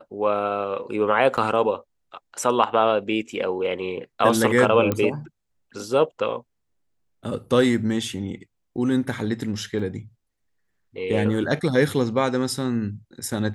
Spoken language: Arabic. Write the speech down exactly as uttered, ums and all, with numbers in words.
و- ويبقى معايا كهرباء، اصلح بقى بيتي او يعني اوصل تلاجات كهرباء بقى للبيت. صح؟ بالظبط اه. آه طيب ماشي، يعني قول انت حليت المشكلة دي. يعني إيه، الأكل هيخلص بعد مثلا سنتين